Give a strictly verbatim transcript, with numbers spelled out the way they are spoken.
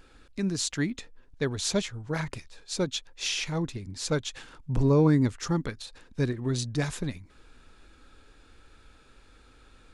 In the street there was such a racket, such shouting, such blowing of trumpets, that it was deafening.